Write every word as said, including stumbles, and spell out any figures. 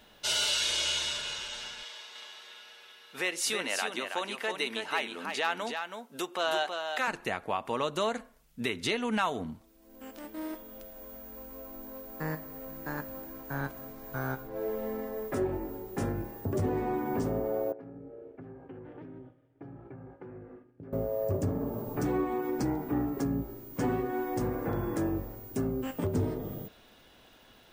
Versiune radiofonica de Mihai Lungeanu după Cartea cu Apolodor de Gelu Naum.